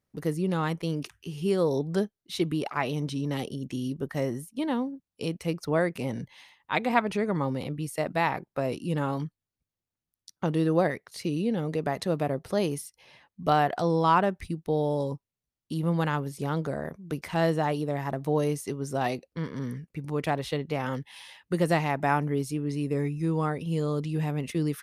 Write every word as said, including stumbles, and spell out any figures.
because, you know, I think healed should be I N G, not E D, because, you know, it takes work and I could have a trigger moment and be set back, but, you know, I'll do the work to, you know, get back to a better place. But a lot of people, even when I was younger, because I either had a voice, it was like, mm-mm, people would try to shut it down. Because I had boundaries, it was either you aren't healed, you haven't truly